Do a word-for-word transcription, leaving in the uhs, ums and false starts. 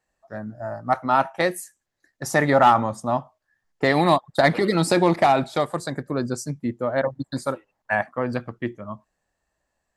uh, Marc Marquez e Sergio Ramos, no? Che uno, cioè anche io che non seguo il calcio, forse anche tu l'hai già sentito, era un difensore, ecco, hai già capito, no?